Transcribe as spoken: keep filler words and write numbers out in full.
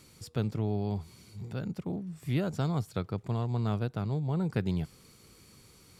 pentru, pentru viața noastră, că până la urmă naveta nu mănâncă din ea.